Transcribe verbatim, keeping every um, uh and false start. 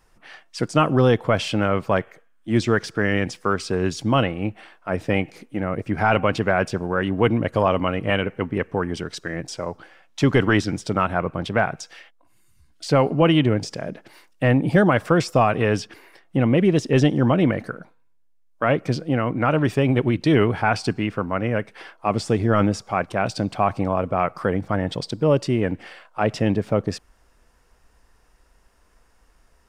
So it's not really a question of like user experience versus money. I think, you know, if you had a bunch of ads everywhere, you wouldn't make a lot of money and it would be a poor user experience. So two good reasons to not have a bunch of ads. So what do you do instead? And here my first thought is, you know, maybe this isn't your moneymaker, right? Because, you know, not everything that we do has to be for money. Like obviously here on this podcast, I'm talking a lot about creating financial stability, and I tend to focus